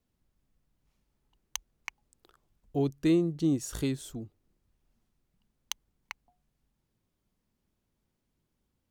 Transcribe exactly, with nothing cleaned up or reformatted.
O tem jeans resu.